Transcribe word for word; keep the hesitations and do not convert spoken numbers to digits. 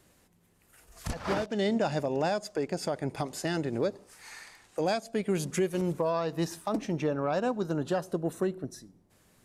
At the open end I have a loudspeaker so I can pump sound into it. The loudspeaker is driven by this function generator with an adjustable frequency.